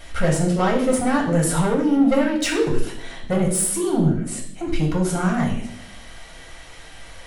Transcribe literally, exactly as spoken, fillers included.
Present life is not less holy in very truth than it seems in people's eyes.